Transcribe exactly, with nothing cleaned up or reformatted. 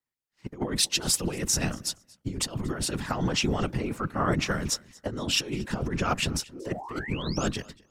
It works just the way it sounds. You tell Progressive how much you want to pay for car insurance, and they'll show you coverage options that fit your budget.